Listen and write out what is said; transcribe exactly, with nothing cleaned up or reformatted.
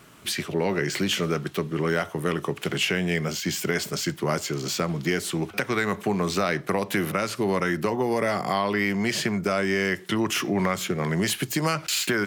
psihologa i slično, da bi to bilo jako veliko opterećenje i stresna situacija za samu djecu. Tako da ima puno za i protiv razgovora i dogovora, ali mislim da je ključ u nacionalnim ispitima. Sljedeće